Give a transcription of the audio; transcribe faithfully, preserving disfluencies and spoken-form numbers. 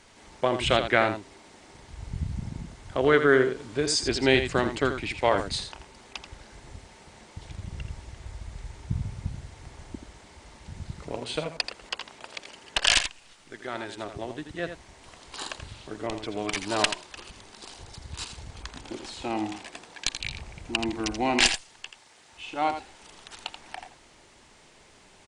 pump shotgun. However, this is made from Turkish parts. Close up. The gun is not loaded yet. We're going to load it now with some number one shot.